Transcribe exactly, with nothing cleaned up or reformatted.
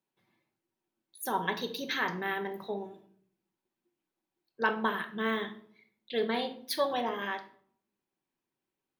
สองอาทิตย์ที่ผ่านมามันคงลำบากมากหรือไม่ช่วงเวลา